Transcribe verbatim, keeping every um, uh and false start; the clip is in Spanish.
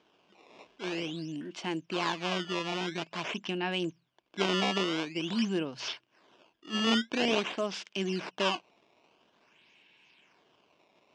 Eh, Santiago lleva ya casi que una veintena de, de libros. Y entre esos he visto